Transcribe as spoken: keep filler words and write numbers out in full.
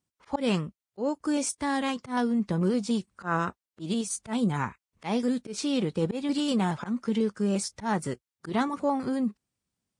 フォレン、オークエスターライターウントムージーカー、ビリー・スタイナー、ダイグルテシール・デベルリーナー・ファンクルークエスターズ、グラモフォンウン。